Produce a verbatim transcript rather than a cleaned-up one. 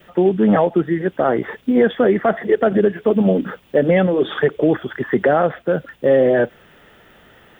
tudo em autos digitais. E isso aí facilita a vida de todo mundo. É menos recursos que se gasta, é